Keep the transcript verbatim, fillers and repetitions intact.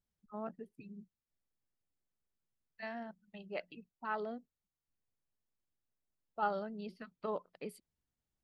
Nossa, sim. Não, amiga, e falando, falando nisso, eu tô, esse